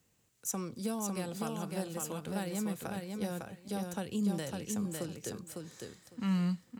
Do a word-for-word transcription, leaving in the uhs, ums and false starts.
som jag som i alla fall har väldigt svårt att värja mig för. Jag, jag tar in jag tar det liksom, in fullt, fullt ut. Fullt ut. Mm.